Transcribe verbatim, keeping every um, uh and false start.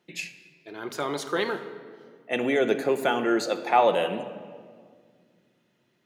And I'm Thomas Kramer. And we are the co-founders of Paladin.